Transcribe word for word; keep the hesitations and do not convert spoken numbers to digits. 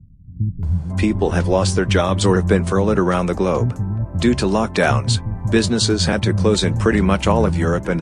People have lost their jobs or have been furloughed around the globe. Due to lockdowns, businesses had to close in pretty much all of Europe and